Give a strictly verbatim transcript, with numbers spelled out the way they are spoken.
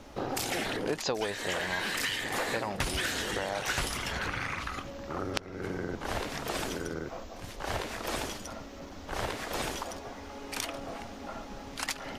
It's a waste of ammo. They don't use crap.